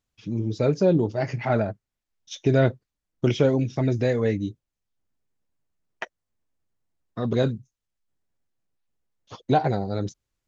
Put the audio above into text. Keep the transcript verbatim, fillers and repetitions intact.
في المسلسل وفي اخر حلقه، عشان كده كل شويه اقوم خمس دقايق واجي. أه بجد. لا انا انا